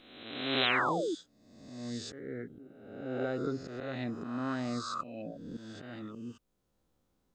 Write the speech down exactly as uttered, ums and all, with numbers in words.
La gente no es